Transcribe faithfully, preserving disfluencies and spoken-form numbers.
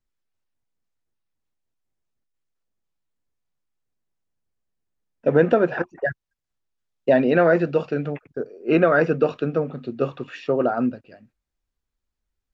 طب انت بتحس يعني، يعني ايه نوعيه الضغط اللي انت ممكن ت... ايه نوعيه الضغط اللي انت ممكن تضغطه في الشغل عندك يعني؟